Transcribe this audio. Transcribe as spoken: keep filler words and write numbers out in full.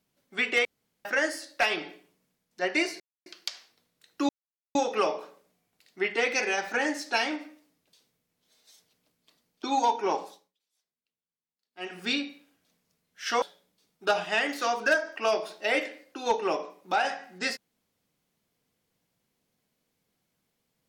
we take reference time, that is two o'clock. We take a reference time two o'clock and we show the hands of the clocks at two o'clock by this.